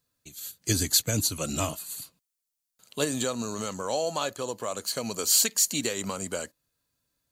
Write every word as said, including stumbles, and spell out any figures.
is expensive enough. Ladies and gentlemen, remember, all MyPillow products come with a sixty-day money-back